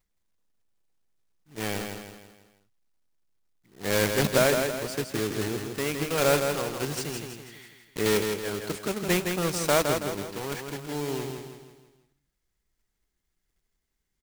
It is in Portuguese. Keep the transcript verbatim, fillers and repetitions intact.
É, é verdade, com certeza. Eu não tenho ignorado não, mas assim, é, eu tô ficando bem cansado, então acho que eu vou...